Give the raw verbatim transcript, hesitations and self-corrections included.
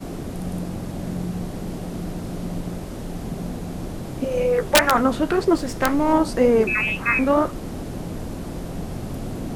Eh, bueno, nosotros nos estamos eh, preparando